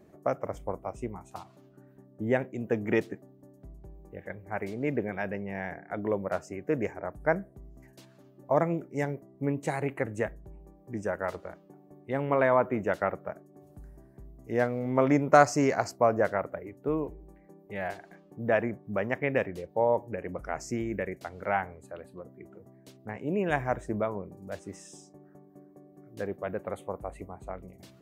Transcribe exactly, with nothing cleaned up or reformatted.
apa, transportasi massal yang integrated. Ya kan, hari ini dengan adanya aglomerasi itu diharapkan orang yang mencari kerja di Jakarta, yang melewati Jakarta, yang melintasi aspal Jakarta itu ya dari banyaknya dari Depok, dari Bekasi, dari Tangerang misalnya seperti itu. Nah, inilah harus dibangun basis daripada transportasi massalnya.